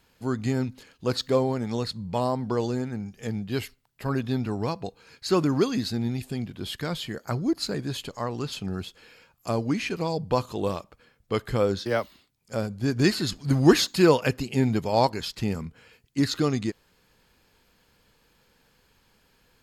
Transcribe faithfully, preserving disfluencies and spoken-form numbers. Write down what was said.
over again, let's go in and let's bomb Berlin and, and just turn it into rubble. So there really isn't anything to discuss here. I would say this to our listeners. Uh, we should all buckle up because yep. uh, th- this is we're still at the end of August, Tim. It's going to get